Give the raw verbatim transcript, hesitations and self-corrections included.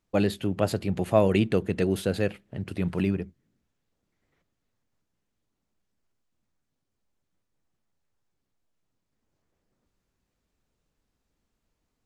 ¿Cuál es tu pasatiempo favorito? ¿Qué te gusta hacer en tu tiempo libre?